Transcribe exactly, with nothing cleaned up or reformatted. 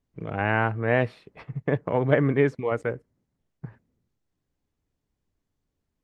آه ماشي. هو باين من اسمه اساسا.